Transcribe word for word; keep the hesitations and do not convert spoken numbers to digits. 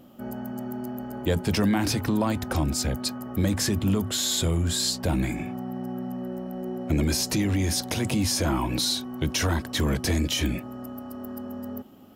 Yet the dramatic light concept makes it look so stunning. And the mysterious clicky sounds attract your attention.